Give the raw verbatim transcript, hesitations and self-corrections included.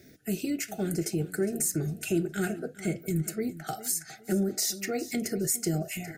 A huge quantity of green smoke came out of the pit in three puffs and went straight into the still air.